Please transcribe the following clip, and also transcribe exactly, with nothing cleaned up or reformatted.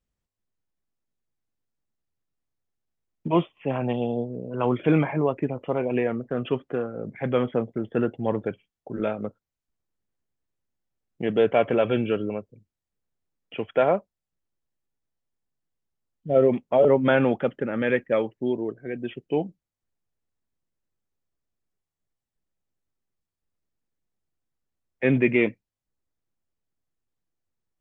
بص يعني، لو الفيلم حلو اكيد هتفرج عليه. يعني مثلا شفت، بحب مثلا سلسلة مارفل كلها مثلا، يبقى بتاعت الافينجرز مثلا. شفتها. ايرون ايرون مان وكابتن امريكا وثور والحاجات دي شفتهم. اند جيم.